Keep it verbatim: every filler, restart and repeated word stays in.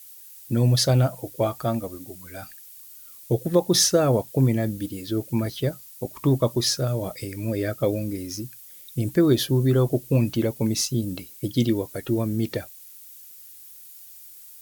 n'omusana okwaka nga bwe gubula. Okuva ku ssaawa kkumi na bbiri ez'okumakya okutuuka ku ssaawa emu ey'akawungeezi, empewo esuubira okukuntira ku misinde egiri wakati wa mita